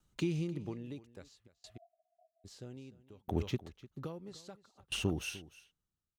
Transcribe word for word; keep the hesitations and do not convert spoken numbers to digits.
کی ہند بُنلٕکۍ تصویر انسانی دۄکھ وٕچھِتھ گوٚو مےٚ سخ افسوٗس۔